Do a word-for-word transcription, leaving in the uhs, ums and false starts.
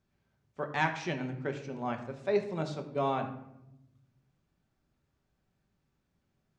for action in the Christian life, the faithfulness of God.